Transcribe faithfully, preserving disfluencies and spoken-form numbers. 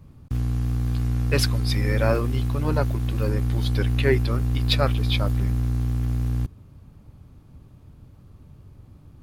Es considerado un ícono de la cultura de Buster Keaton y Charles Chaplin.